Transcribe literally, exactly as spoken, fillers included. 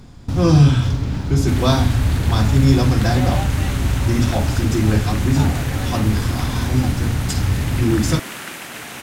รู้สึกว่ามาที่นี่แล้วมันได้แบบดีท็อกซ์จริงๆเลยครับรู้สึกผ่อนคลายอยากจะอยู่อีกสัก